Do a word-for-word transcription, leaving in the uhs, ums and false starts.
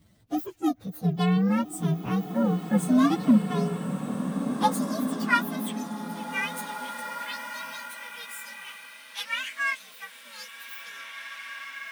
This is depicted very much as a fool for she never complained, and she used to try so sweetly to nudge him and to bring him into a good humor, and my heart is afraid to see.